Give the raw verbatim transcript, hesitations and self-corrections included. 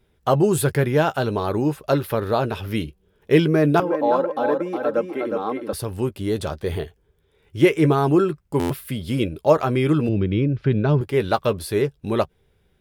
ابو زکریا المعروف الفرّاء نحوی، علمِ نحو اور عربی ادب کے امام تصور کیے جاتے ہیں۔ یہ امام الکوفیین اور امیر المومنین فی النحو کے لقب سے ملقب